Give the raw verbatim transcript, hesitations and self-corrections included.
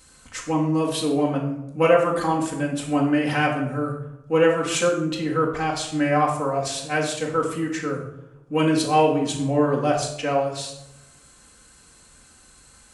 which one loves a woman, whatever confidence one may have in her, whatever certainty her past may offer us as to her future, one is always more or less jealous.